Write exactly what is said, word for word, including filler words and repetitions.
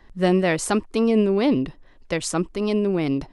Then there's something in the wind. There's something in the wind.